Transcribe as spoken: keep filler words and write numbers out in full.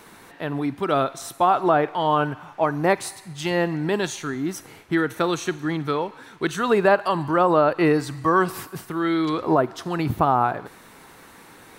And we put a spotlight on our Next Gen Ministries here at Fellowship Greenville, which really that umbrella is birth through like twenty-five.